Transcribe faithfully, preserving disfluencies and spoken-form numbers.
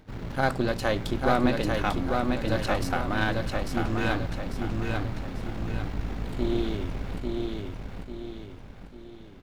ถ้าคุณรัชชัยคิดว่าไม่เป็นธรรมว่าไม่เป็นรัชชัยสามารถรัชชัยสามารถยื่นเรื่องที่ที่